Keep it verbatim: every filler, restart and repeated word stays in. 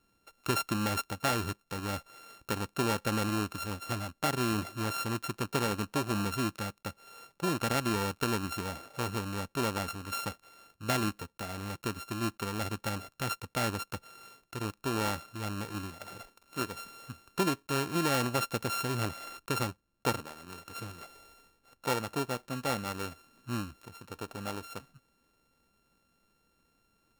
keskinäistä vaihetta ja tervetuloa tämän julkisen sanan pariin, jossa nyt sitten todellakin puhumme siitä, että kuinka radio- ja televisio-ohjelmia tulevaisuudessa välitetään ja tietysti liikkeelle lähdetään tästä päivästä. Tervetuloa Janne Yliainen. Kiitos. Tulitte Yleen vasta tässä ihan kesän korvalla, miltä se on? Kolme kuukautta on täynnä, eli hmm. tässä toukokuun alussa